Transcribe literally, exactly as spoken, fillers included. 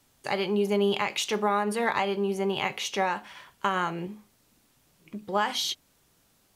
I didn't use any extra bronzer. I didn't use any extra um, blush.